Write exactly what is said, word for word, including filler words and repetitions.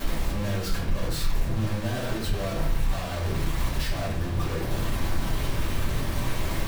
And that is compulsive. And that is what I try to do greatly.